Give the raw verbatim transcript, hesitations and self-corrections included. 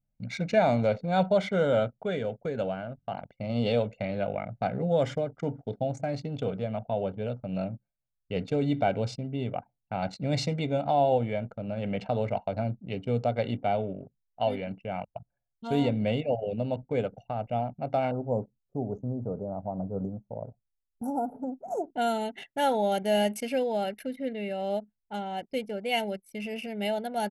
嗯，是这样的，新加坡是贵有贵的玩法，便宜也有便宜的玩法。如果说住普通三星酒店的话，我觉得可能也就一百多新币吧。啊，因为新币跟澳元可能也没差多少，好像也就大概一百五澳元这样吧，所以也哦，没有那么贵的夸张。那当然，如果住五星级酒店的话，那就另说了。嗯，那我的其实我出去旅游，呃，对酒店我其实是没有那么